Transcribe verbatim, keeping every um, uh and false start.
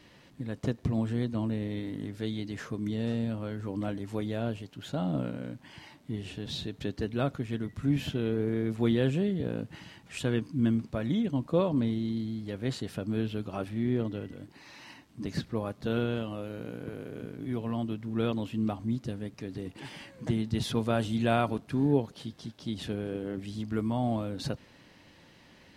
la tête plongée dans les veillées des chaumières, le journal des voyages et tout ça. Euh, et je, c'est peut-être là que j'ai le plus euh, voyagé. Euh, je ne savais même pas lire encore, mais il y avait ces fameuses gravures de, de, d'explorateurs euh, hurlant de douleur dans une marmite avec des, des, des sauvages hilars autour qui, qui, qui se, visiblement... Euh, ça